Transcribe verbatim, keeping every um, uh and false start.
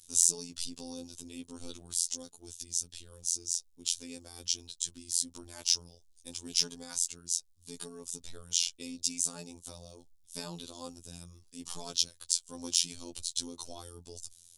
The silly people in the neighborhood were struck with these appearances, which they imagined to be supernatural, and Richard Masters, vicar of the parish, a designing fellow, founded on them a project from which he hoped to acquire both